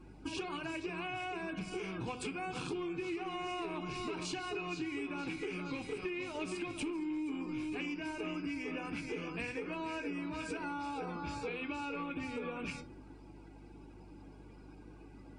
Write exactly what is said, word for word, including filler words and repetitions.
شان اگر خاطرم خوندی یا محشر رو دیدم گفتی اسکو تو حیدر رو دیدم انگاری مزم خیبر رو دیدم